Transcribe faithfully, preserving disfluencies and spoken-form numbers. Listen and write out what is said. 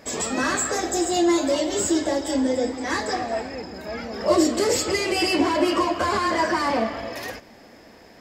माफ कर दीजिए, मैं देवी सीता की मदद ना कर पाई। उस दुष्ट ने मेरी भाभी को कहाँ रखा है?